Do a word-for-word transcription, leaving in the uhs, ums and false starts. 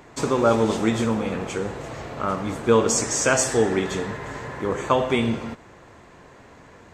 To the level of regional manager, um, you've built a successful region, you're helping